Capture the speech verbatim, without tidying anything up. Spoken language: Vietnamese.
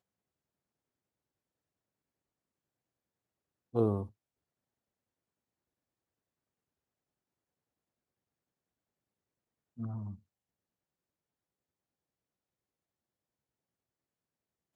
Ừ. Ờ.